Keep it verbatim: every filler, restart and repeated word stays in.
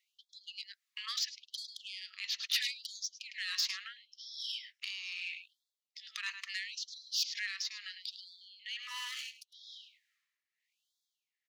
No sé si he escuchado que relacionan eh, para tener hijos, relacionan una imagen